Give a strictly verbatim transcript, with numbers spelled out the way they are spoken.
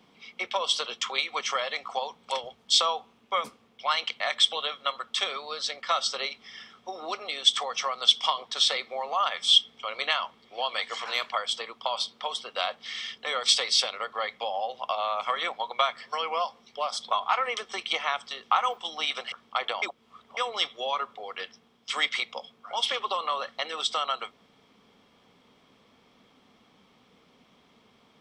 He posted a tweet which read, in quote, well, so blank expletive number two is in custody. Who wouldn't use torture on this punk to save more lives? Joining me now, lawmaker from the Empire State who post posted that, New York State Senator Greg Ball. Uh, how are you? Welcome back. Really well. Blessed. Well, I don't even think you have to. I don't believe in. I don't. He only waterboarded three people. Right. Most people don't know that, and it was done under